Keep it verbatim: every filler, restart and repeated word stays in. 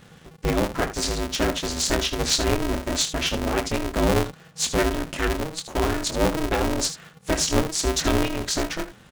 The old practices in church is essentially the same, with their special lighting, gold, splendid candles, choirs, organ bells, vestments, and toning, et cetera.